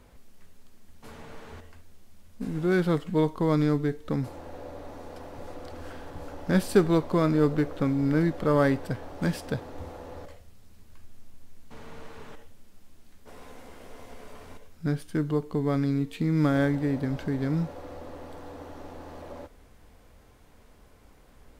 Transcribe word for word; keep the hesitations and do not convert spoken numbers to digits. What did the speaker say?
Kto je zase blokovaný objektom? Neste blokovaný objektom, nevyprávajte. Neste. Neste blokovaný ničím a ja kde idem, čo idem?